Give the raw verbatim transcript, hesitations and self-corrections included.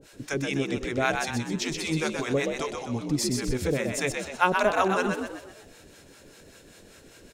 cittadino di privarsi di vice sindaco eletto con moltissime preferenze, apra a una